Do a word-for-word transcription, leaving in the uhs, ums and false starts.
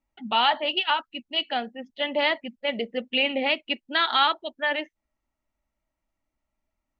बात है कि आप कितने कंसिस्टेंट है, कितने डिसिप्लिन्ड है, कितना आप अपना रिस्क।